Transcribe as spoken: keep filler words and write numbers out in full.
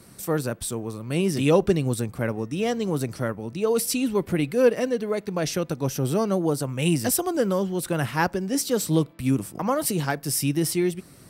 First episode was amazing. The opening was incredible. The ending was incredible. The O S Ts were pretty good, and the directing by Shota Goshozono was amazing. As someone that knows what's gonna happen, this just looked beautiful. I'm honestly hyped to see this series.